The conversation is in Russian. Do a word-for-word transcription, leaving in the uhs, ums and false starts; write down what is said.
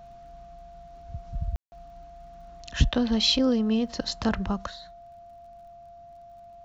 что за сила имеется в starbucks